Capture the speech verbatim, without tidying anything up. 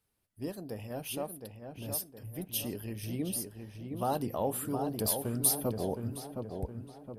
Während der Herrschaft des Vichy-Regimes war die Aufführung des Films verboten.